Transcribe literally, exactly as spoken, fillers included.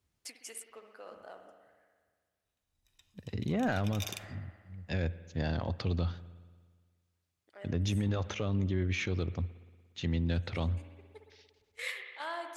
Türkçesi komik oldu ama. E, ya ama evet yani oturdu. Bir de Evet. Jimmy Neutron gibi bir şey olurdun. Jimmy Neutron. Aa